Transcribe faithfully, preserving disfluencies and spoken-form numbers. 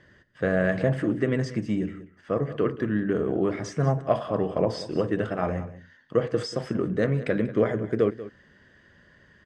فكان في قدامي ناس كتير، فرحت قلت ال... وحسيت ان انا اتاخر وخلاص الوقت دخل عليا. رحت في الصف اللي قدامي كلمت واحد وكده،